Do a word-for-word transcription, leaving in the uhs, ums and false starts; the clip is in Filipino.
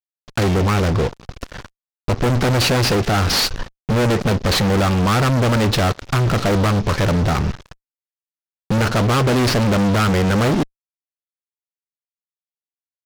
ay lumalago. Papunta na siya sa itaas, ngunit nagpasimulang maramdaman ni Jack ang kakaibang pakiramdam. Nakababalis ang damdamin na may